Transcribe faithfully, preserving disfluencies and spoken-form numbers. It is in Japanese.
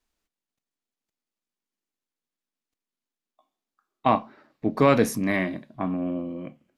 あ、僕はですね、あのー